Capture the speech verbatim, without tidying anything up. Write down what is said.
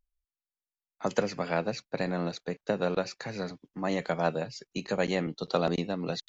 Altres vegades prenen l'aspecte de les cases mai acabades i que veiem tota la vida amb les